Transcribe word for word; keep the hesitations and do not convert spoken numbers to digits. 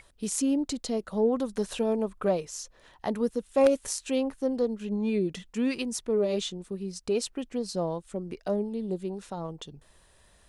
He seemed to take hold of the throne of grace, and with a faith strengthened and renewed, drew inspiration for his desperate resolve from the only living fountain.